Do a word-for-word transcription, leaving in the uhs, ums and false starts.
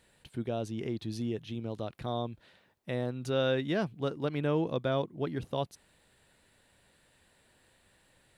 fugazi a to z at gmail dot com. And uh, yeah, let, let me know about what your thoughts